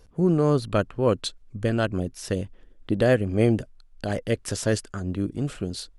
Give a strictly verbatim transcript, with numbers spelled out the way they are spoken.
Who knows but what Bernard might say? Did I remain I exercised undue influence?